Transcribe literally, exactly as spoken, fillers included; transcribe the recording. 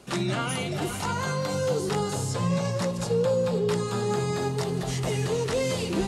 If I lose myself tonight, it'll be